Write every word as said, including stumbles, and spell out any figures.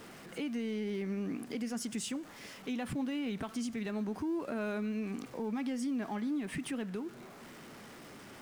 et des, et des institutions. Et il a fondé, et il participe évidemment beaucoup, euh, au magazine en ligne Futur Hebdo,